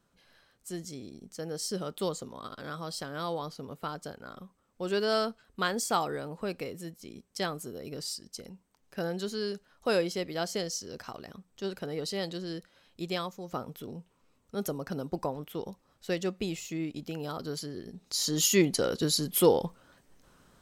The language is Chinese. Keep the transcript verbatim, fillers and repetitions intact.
自己真的适合做什么啊，然后想要往什么发展啊，我觉得蛮少人会给自己这样子的一个时间，可能就是会有一些比较现实的考量，就是可能有些人就是一定要付房租，那怎么可能不工作，所以就必须一定要就是持续着就是做